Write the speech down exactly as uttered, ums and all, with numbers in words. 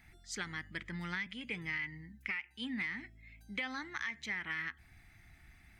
Selamat bertemu lagi dengan Kak Ina dalam acara